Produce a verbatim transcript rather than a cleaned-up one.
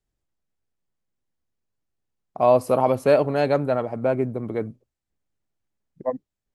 اه الصراحه، بس هي اغنيه جامده انا بحبها جدا بجد.